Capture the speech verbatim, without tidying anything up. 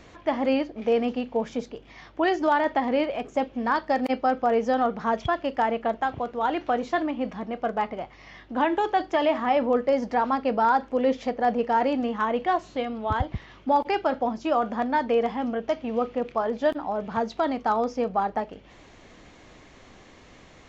तहरीर देने की कोशिश की। पुलिस द्वारा तहरीर एक्सेप्ट न करने पर परिजन और भाजपा के कार्यकर्ता कोतवाली परिसर में ही धरने पर बैठ गए। घंटों तक चले हाई वोल्टेज ड्रामा के बाद पुलिस क्षेत्राधिकारी निहारिका सेमवाल मौके पर पहुंची और धरना दे रहे मृतक युवक के परिजन और भाजपा नेताओं से वार्ता की।